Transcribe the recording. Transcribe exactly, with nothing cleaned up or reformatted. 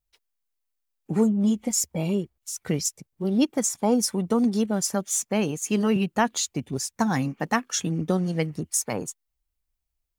We need the space, Christy. We need the space. We don't give ourselves space. You know, you touched it with time, but actually we don't even give space.